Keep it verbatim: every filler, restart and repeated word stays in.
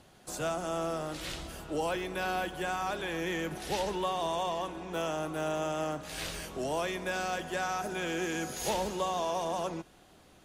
Sen Vayne gelip kullanana Vayne gelip kullan